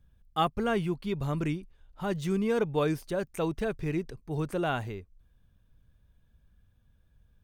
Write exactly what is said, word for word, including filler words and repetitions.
आपला युकी भांबरी हा ज्युनियर बॉईजच्या चौथ्या फेरीत पोहोचला आहे.